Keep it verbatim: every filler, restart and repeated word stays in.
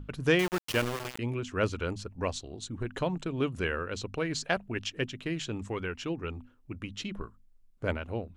but they were generally English residents at Brussels who had come to live there as a place at which education for their children would be cheaper than at home.